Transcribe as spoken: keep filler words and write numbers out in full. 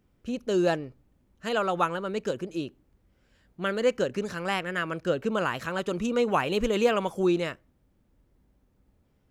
พี่เตือนให้เราระวังแล้วมันไม่เกิดขึ้นอีกมันไม่ได้เกิดขึ้นครั้งแรกนะนะมันเกิดขึ้นมาหลายครั้งแล้วจนพี่ไม่ไหวเนี่ยพี่เลยเรียกเรามาคุยเนี่ย